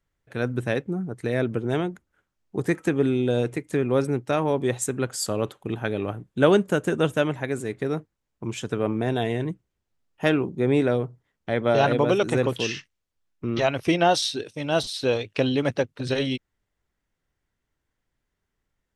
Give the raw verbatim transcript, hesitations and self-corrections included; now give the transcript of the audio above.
الاكلات بتاعتنا هتلاقيها البرنامج، وتكتب ال... تكتب الوزن بتاعه، هو بيحسب لك السعرات وكل حاجة لوحده. لو انت تقدر تعمل حاجة زي كده ومش هتبقى مانع يعني، حلو جميل اوي. هيبقى يعني هيبقى بقول لك يا زي الفل. كوتش، امم. يعني في ناس في ناس كلمتك زي